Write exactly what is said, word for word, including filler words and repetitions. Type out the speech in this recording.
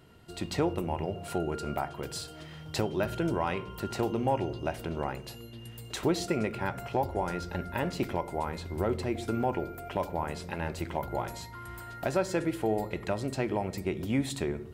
To tilt the model forwards and backwards, tilt left and right to tilt the model left and right. Twisting the cap clockwise and anti-clockwise rotates the model clockwise and anti-clockwise. As I said before, it doesn't take long to get used to,